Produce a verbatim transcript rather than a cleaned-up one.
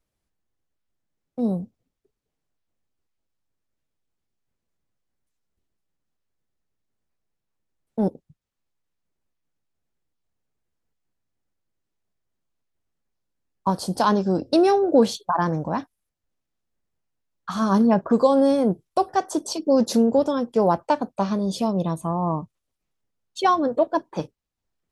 응. 응. 아, 진짜? 아니, 그 임용고시 말하는 거야? 아, 아니야. 그거는 똑같이 치고 중고등학교 왔다 갔다 하는 시험이라서 시험은 똑같아.